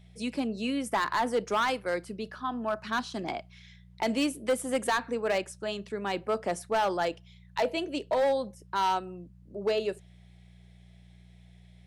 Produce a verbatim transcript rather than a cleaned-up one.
You can use that as a driver to become more passionate. And these, this is exactly what I explained through my book as well. Like, I think the old um, way of